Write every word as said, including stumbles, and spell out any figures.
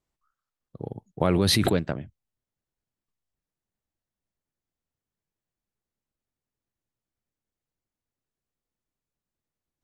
o, o algo así, cuéntame.